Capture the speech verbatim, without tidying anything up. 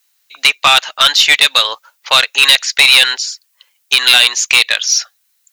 the path unsuitable for inexperienced inline skaters.